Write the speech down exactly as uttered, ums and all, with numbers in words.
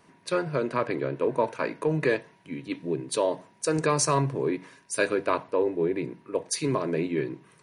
將向太平洋島國提供嘅漁業援助增加三倍，使佢達到每年六千萬美元，